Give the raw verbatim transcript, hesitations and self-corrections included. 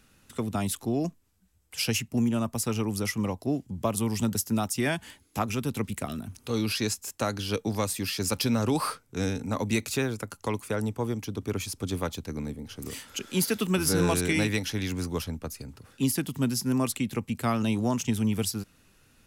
w Gdańsku, sześć i pół miliona pasażerów w zeszłym roku, bardzo różne destynacje, także te tropikalne. To już jest tak, że u was już się zaczyna ruch y, na obiekcie, że tak kolokwialnie powiem, czy dopiero się spodziewacie tego największego? Czy Instytut Medycyny Morskiej... największej liczby zgłoszeń pacjentów? Instytut Medycyny Morskiej i Tropikalnej łącznie z Uniwersytetem